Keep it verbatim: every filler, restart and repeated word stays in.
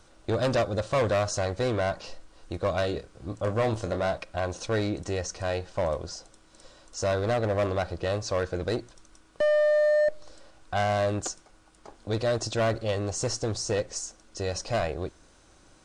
you'll end up with a folder saying V Mac. You've got a, a ROM for the Mac and three D S K files. So we're now going to run the Mac again, sorry for the beep. And we're going to drag in the System six D S K.